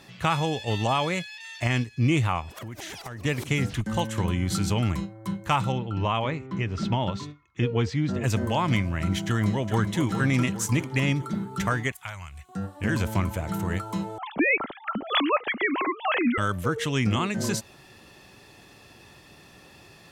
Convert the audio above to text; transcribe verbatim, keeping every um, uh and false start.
Kaho Olawe, and Niha, which are dedicated to cultural uses only. Kaho Olawe, the smallest, it was used as a bombing range during World War Two, earning its nickname Target Island. There's a fun fact for you. Are virtually non-existent.